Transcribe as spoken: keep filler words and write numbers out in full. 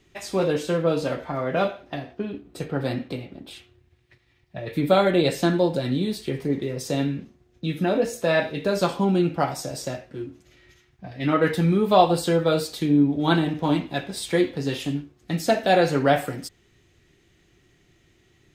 Check whether servos are powered up at boot to prevent damage. Uh, if you've already assembled and used your three B S M, you've noticed that it does a homing process at boot. Uh, in order to move all the servos to one endpoint at the straight position and set that as a reference.